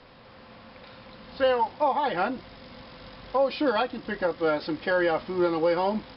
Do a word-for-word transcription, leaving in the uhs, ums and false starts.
Say, oh, hi, hon. Oh, sure, I can pick up uh, some carry-out food on the way home.